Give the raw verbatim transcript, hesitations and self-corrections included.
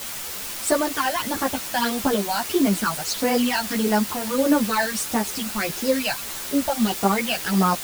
Samantala, nakatakdang palawakin ng South Australia ang kanilang coronavirus testing criteria upang ma-target ang mga